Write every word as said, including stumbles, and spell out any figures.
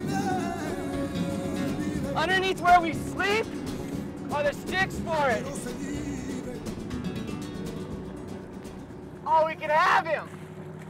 Underneath where we sleep are the sticks for it. Oh, we can have him.